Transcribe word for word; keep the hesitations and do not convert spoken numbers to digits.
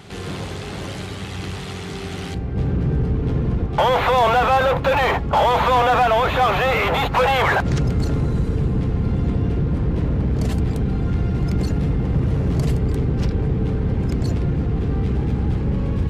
Renfort naval obtenu. Renfort naval rechargé et disponible.